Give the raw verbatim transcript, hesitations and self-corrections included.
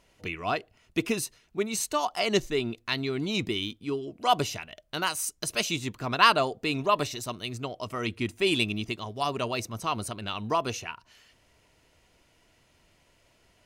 be right? Because when you start anything and you're a newbie, you're rubbish at it. And that's, especially as you become an adult, being rubbish at something is not a very good feeling. And you think, oh, why would I waste my time on something that I'm rubbish at?